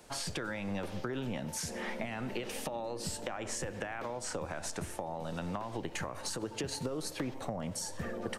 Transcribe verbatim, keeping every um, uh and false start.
clustering of brilliance, and it falls, I said that also has to fall in a novelty trough. So with just those three points, the